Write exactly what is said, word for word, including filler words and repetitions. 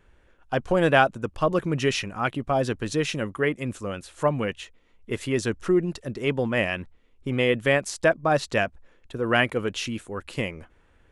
I pointed out that the public magician occupies a position of great influence from which, if he is a prudent and able man, he may advance step by step to the rank of a chief or king.